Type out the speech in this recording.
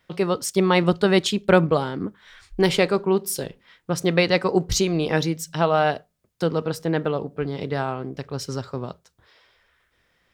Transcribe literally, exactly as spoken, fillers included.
s tím mají o to větší problém, než jako kluci. Vlastně být jako upřímný a říct, hele, tohle prostě nebylo úplně ideální, takhle se zachovat.